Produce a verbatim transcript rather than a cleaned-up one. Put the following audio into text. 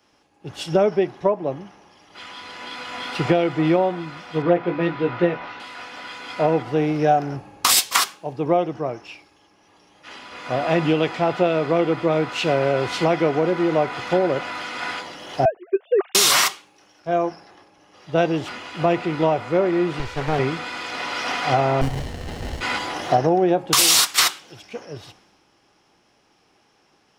It's no big problem to go beyond the recommended depth of the um, of the rotor broach, uh, annular cutter, rotor broach, uh, slugger, whatever you like to call it. Uh, you can see here how that is making life very easy for me. Um, and all we have to do is, is